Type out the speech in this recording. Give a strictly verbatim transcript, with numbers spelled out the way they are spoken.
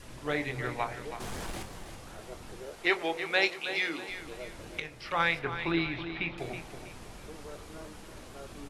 great in your life. It will make you, in trying to please people,